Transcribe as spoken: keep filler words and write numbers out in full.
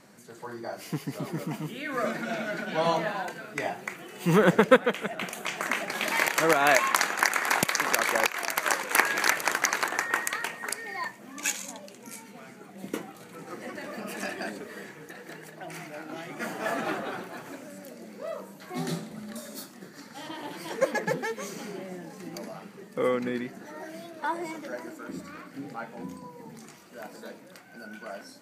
For you guys. So. Hero. Well, yeah. All right. Good job, guys. Oh, Nady. I'll hand it first. Michael. Yeah, second. And then Bryce.